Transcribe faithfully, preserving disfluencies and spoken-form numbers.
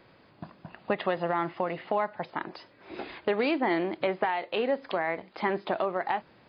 which was around forty-four percent. The reason is that eta squared tends to overestimate